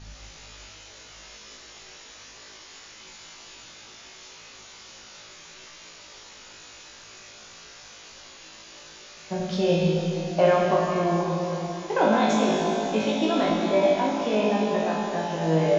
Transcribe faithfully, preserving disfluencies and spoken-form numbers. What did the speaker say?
Ok, era un po' più... Però no, sì, effettivamente anche la mia ragazza, che